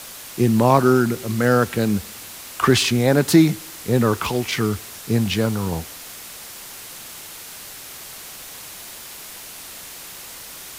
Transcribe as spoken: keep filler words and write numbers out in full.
in modern American Christianity and our culture in general.